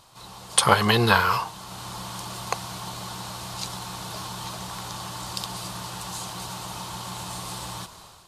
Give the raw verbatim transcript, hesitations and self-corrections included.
Time in now.